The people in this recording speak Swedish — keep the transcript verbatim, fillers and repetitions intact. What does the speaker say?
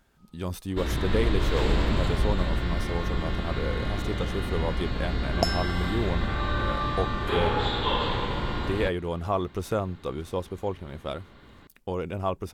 Jon Stewarts The Daily Show. Jag såg någon för massa år sedan att han hade, hans tittarsiffror var typ en, en och en halv miljon. Och eh, det är ju då en halv procent av U S A:s befolkning ungefär. Och den halv procent